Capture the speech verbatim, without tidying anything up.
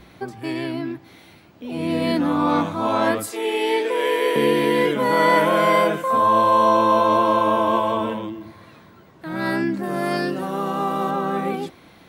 Him in our hearts he liveth on, and the light